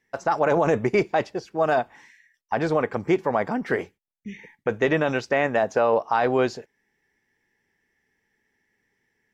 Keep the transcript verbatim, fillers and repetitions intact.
That's not what I want to be. I just want to, I just want to compete for my country. But they didn't understand that. So I was